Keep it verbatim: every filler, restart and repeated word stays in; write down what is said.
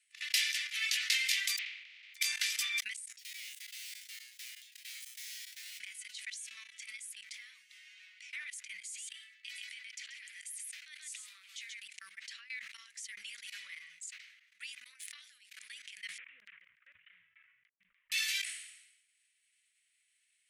Message for small Tennessee town. Paris, Tennessee. It's been a tireless, months-long journey for retired boxer Neely Owens. Read more following the link in the video description.